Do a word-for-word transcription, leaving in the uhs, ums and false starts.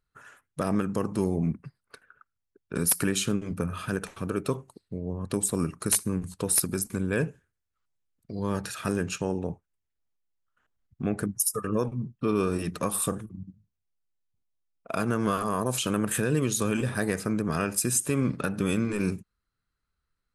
بعمل برضو اسكليشن بحالة حضرتك، وهتوصل للقسم المختص بإذن الله، وهتتحل إن شاء الله. ممكن بس الرد يتأخر. أنا ما أعرفش، أنا من خلالي مش ظاهر لي حاجة يا فندم على السيستم قد ما إن